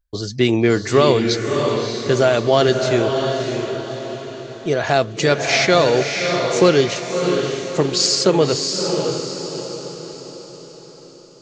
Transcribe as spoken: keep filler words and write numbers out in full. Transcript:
as being mere drones, because I wanted to, you know, have Jeff show footage from some of the